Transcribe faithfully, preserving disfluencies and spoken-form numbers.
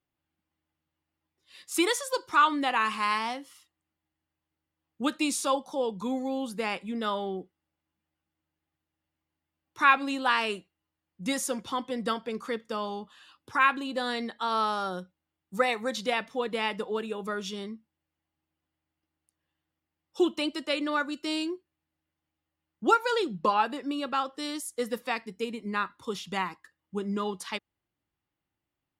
See, this is the problem that I have with these so-called gurus that, you know, probably like did some pump and dump in crypto, probably done uh read Rich Dad Poor Dad, the audio version, who think that they know everything. What really bothered me about this is the fact that they did not push back with no type